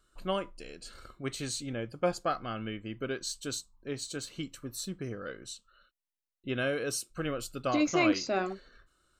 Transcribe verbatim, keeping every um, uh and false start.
Knight did, which is, you know, the best Batman movie, but it's just it's just Heat with superheroes. You know, it's pretty much the Dark Knight. Do you think so?